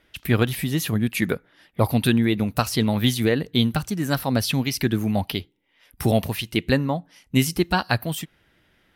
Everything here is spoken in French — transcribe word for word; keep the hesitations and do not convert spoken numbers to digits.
puis rediffusés sur YouTube. Leur contenu est donc partiellement visuel et une partie des informations risque de vous manquer. Pour en profiter pleinement, n'hésitez pas à consulter